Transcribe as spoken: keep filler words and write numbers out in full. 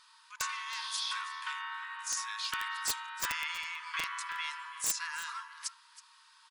Minze schmeckt so wie mit Minze.